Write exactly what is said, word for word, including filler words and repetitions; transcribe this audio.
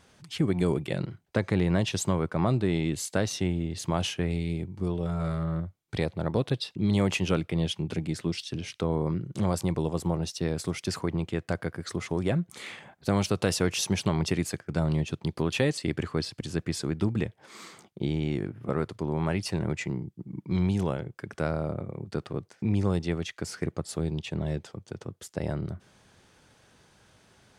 Here we go again. Так или иначе, с новой командой, с Тасей, с Машей было приятно работать. Мне очень жаль, конечно, дорогие слушатели, что у вас не было возможности слушать исходники так, как их слушал я, потому что Тася очень смешно матерится, когда у нее что-то не получается, ей приходится перезаписывать дубли, и порой это было уморительно, очень мило, когда вот эта вот милая девочка с хрипотцой начинает вот это вот постоянно.